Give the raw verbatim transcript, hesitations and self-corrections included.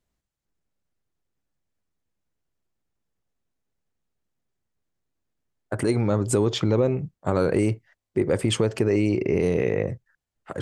هتلاقيك ما بتزودش اللبن على ايه، بيبقى فيه شويه كده ايه, إيه